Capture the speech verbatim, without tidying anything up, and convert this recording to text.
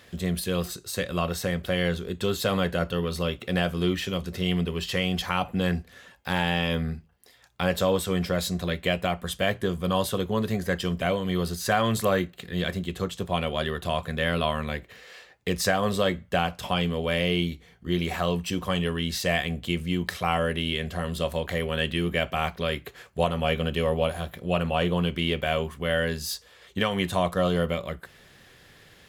James Steele, say a lot of same players. It does sound like that there was like an evolution of the team and there was change happening. Um, and it's also interesting to like get that perspective. And also like one of the things that jumped out at me was it sounds like, I think you touched upon it while you were talking there, Lauren, like it sounds like that time away really helped you kind of reset and give you clarity in terms of, okay, when I do get back, like, what am I going to do or what what am I going to be about? Whereas, you know, when we talked earlier about like